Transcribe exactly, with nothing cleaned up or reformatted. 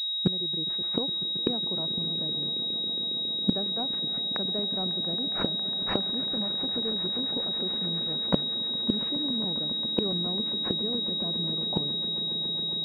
на ребре часов и аккуратно надавил. Дождавшись, когда экран загорится, со свистом отцепил бутылку отточенным жестом. Еще немного, и он научится делать это одной рукой.